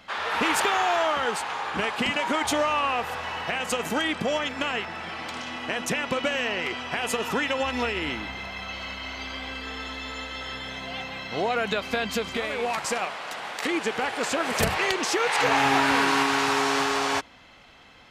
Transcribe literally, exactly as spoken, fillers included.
He scores! Nikita Kucherov has a three-point night, and Tampa Bay has a three to one lead. What a defensive game. He walks out, feeds it back to Sergachev, in, shoots, goal!